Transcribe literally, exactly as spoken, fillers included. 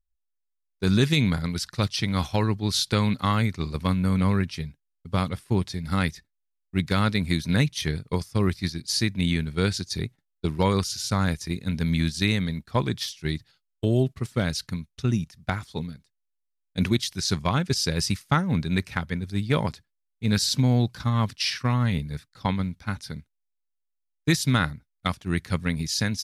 The living man was clutching a horrible stone idol of unknown origin, about a foot in height, regarding whose nature authorities at Sydney University, the Royal Society and the museum in College Street all profess complete bafflement, and which the survivor says he found in the cabin of the yacht, in a small carved shrine of common pattern. This man, after recovering his senses,